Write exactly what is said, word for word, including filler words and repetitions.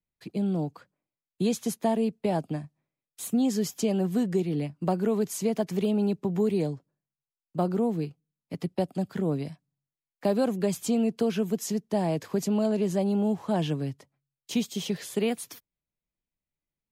и ног. Есть и старые пятна. Снизу стены выгорели, багровый цвет от времени побурел. Багровый — это пятна крови. Ковер в гостиной тоже выцветает, хоть Мэлори за ним и ухаживает. Чистящих средств